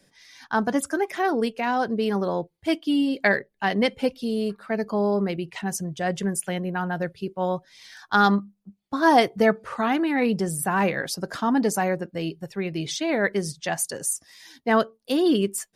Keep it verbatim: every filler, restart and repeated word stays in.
Um, but it's going to kind of leak out and being a little picky or uh, nitpicky, critical, maybe kind of some judgments landing on other people. Um, but their primary desire, so the common desire that they, the three of these share, is justice. Now, eight